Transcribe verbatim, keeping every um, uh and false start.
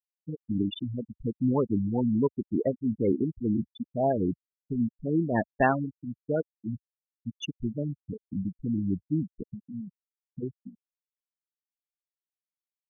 Certainly, she had to take more than one look at the everyday influence she carried to retain that balance and substance which should prevent her from becoming a deep and person.